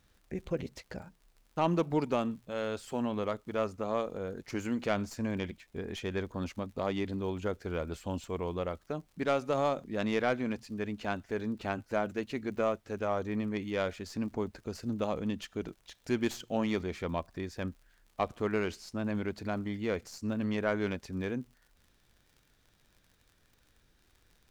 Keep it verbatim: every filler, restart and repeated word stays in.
bir politika. Tam da buradan e, son olarak biraz daha e, çözümün kendisine yönelik e, şeyleri konuşmak daha yerinde olacaktır herhalde son soru olarak da. Biraz daha yani yerel yönetimlerin, kentlerin, kentlerdeki gıda tedariğinin ve İ H S'nin politikasının daha öne çıkar, çıktığı bir on yıl yaşamaktayız. Hem aktörler açısından hem üretilen bilgi açısından hem yerel yönetimlerin